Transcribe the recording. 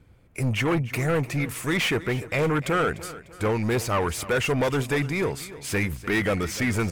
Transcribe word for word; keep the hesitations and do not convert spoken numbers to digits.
Enjoy guaranteed free shipping and returns. Don't miss our special Mother's Day deals. Save big on the season's